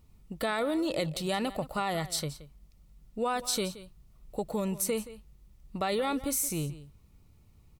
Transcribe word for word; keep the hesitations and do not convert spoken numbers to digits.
Garo ni aduane kwakwa yache. Wache, kokonte, bayram pesie.